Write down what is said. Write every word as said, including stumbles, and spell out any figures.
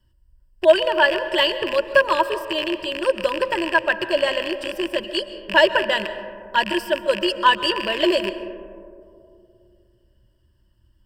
పోయిన వారం క్లయింట్ మొత్తం ఆఫీస్ క్లీనింగ్ టీంను దొంగతనంగా పట్టుకెళ్లాలని చూసేసరికి భయపడ్డాను. అదృష్టం కొద్దీ ఆ టీం వెళ్లలేదు.